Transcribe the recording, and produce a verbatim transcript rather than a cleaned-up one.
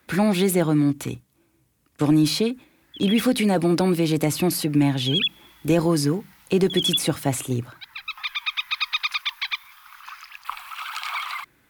plongées et remontées. Pour nicher, il lui faut une abondante végétation submergée, des roseaux et de petites surfaces libres.